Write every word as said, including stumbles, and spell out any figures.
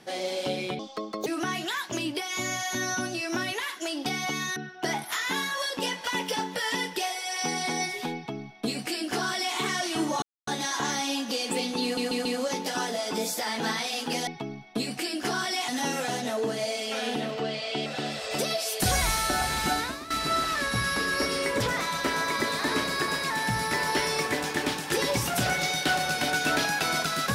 You might knock me down, you might knock me down, but I will get back up again. You can call it how you wanna, I ain't giving you, you, you a dollar this time, I ain't good. You can call it and a runaway. Run away. This time, time, this time.